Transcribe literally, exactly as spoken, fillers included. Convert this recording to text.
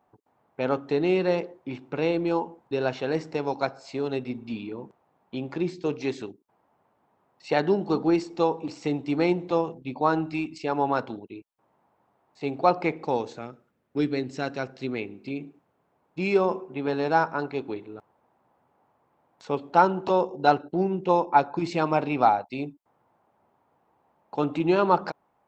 per ottenere il premio della celeste vocazione di Dio in Cristo Gesù. Sia dunque questo il sentimento di quanti siamo maturi. Se in qualche cosa voi pensate altrimenti, Dio rivelerà anche quella. Soltanto dal punto a cui siamo arrivati, continuiamo a